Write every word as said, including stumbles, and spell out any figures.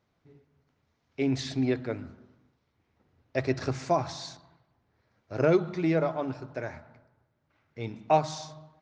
en smeking. Ek het gevas, rouklere aangetrek en as